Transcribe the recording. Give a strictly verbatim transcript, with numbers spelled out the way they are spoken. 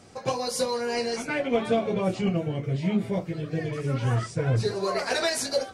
What's on tonight? I'm not even gonna talk about you no more, cause you fucking eliminated yourself.